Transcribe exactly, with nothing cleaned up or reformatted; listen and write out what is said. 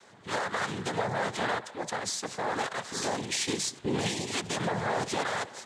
متاسفانه افزایش